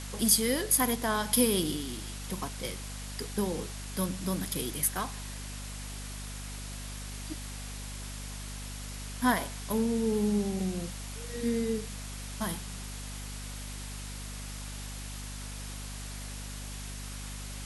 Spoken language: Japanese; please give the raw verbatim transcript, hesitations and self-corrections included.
移住された経緯とかってどどうどどんな経緯ですか？はい。おお。へえ。はい。